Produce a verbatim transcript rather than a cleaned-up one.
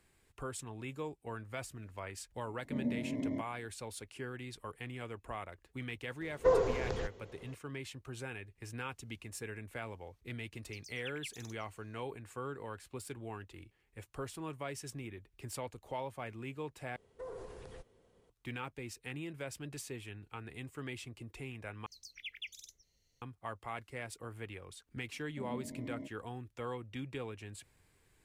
personal legal or investment advice, or a recommendation to buy or sell securities or any other product. We make every effort to be accurate, but the information presented is not to be considered infallible. It may contain errors, and we offer no inferred or explicit warranty. If personal advice is needed, consult a qualified legal tax. Do not base any investment decision on the information contained on my our podcasts or videos. Make sure you always conduct your own thorough due diligence